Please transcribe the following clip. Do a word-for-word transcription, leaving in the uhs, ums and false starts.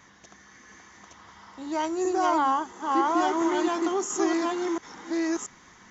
я не знала теперь у меня трусы